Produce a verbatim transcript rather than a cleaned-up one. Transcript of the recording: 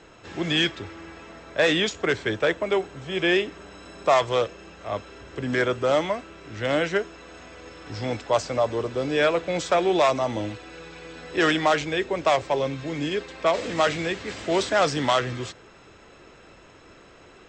Bonito. É isso, prefeito. Aí quando eu virei, estava a primeira-dama, Janja, junto com a senadora Daniela, com o celular na mão. Eu imaginei, quando estava falando bonito e tal, imaginei que fossem as imagens dos